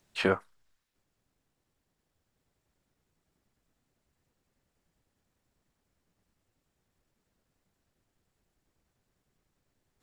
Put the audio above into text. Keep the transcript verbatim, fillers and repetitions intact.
Tja.